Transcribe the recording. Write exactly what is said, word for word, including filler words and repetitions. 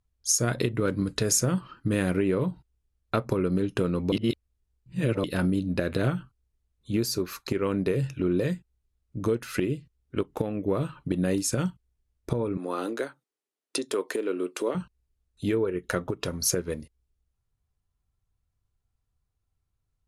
Sir Edward Mutesa me aryo, Apollo Milton Obote, Idi Amin Dada, Yusuf Kironde Lule, Godfrey Lukongwa Binaisa, Paul Mwanga, Tito Okello Lutwa, Yoweri Kaguta Museveni.